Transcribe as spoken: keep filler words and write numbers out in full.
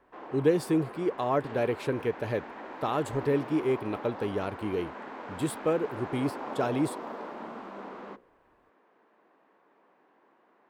اودے سنگھ کی art direction کے تحت تاج ہوٹل کی ایک نقل تیار کی گئی جس پر روپیس چالیس۔